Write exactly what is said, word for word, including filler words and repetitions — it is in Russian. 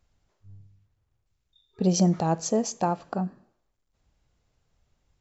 презентация ставка